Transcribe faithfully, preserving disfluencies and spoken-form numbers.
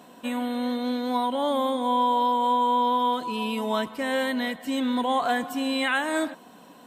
ورائي وكانت امرأتي عاقرا